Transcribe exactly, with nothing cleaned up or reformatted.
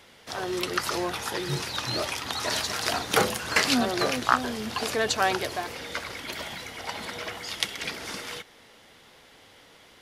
Um, we saw, so you got gotta check it out. I don't know. He's gonna try and get back.